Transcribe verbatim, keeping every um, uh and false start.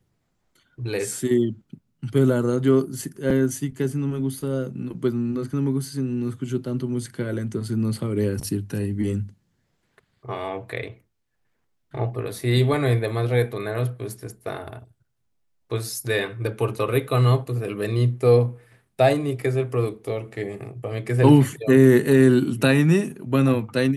Bless. Sí, pero la verdad yo sí, eh, sí casi no me gusta, no, pues no es que no me guste, sino no escucho tanto música de él, entonces no sabría decirte ahí bien. Ah, ok. No, pero sí, bueno, y demás reggaetoneros, pues está, pues de, de Puerto Rico, ¿no? Pues el Benito, Tiny, que es el productor, que para mí que es el Uf, genio. eh, el Tiny, bueno, Tiny